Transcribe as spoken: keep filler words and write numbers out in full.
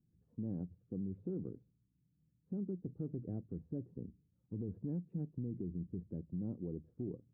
Snap from your servers. Sounds like the perfect app for sexting, although Snapchat's makers insist that's not what it's for.